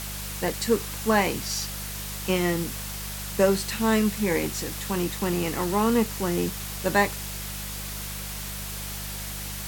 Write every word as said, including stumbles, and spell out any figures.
that took place in those time periods of twenty twenty. And ironically, the back